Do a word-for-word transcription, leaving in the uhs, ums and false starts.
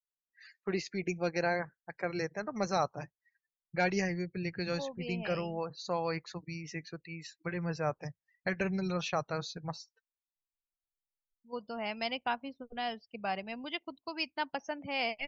थोड़ी स्पीडिंग वगैरह कर लेते हैं तो मजा आता है। गाड़ी हाईवे पे लेके जाओ, वो भी स्पीडिंग है करो, ही। वो सौ एक सौ बीस एक सौ तीस, बड़े मजे आते हैं। एड्रेनल रश आता है उससे मस्त। वो तो है, मैंने काफी सुना है उसके बारे में, मुझे खुद को भी इतना पसंद है